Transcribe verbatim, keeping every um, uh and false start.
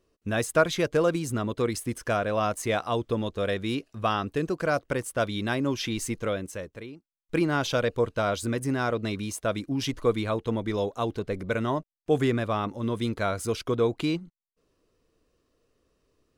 Najstaršia televízna motoristická relácia Automotorevy vám tentokrát predstaví najnovší Citroën cé tri, prináša reportáž z medzinárodnej výstavy úžitkových automobilov Autotech Brno, povieme vám o novinkách zo Škodovky